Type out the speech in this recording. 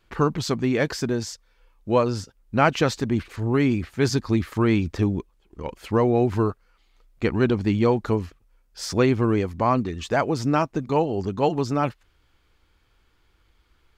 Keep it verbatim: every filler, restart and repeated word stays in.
purpose of the Exodus was not just to be free, physically free, to throw over, get rid of the yoke of slavery, of bondage. That was not the goal. The goal was not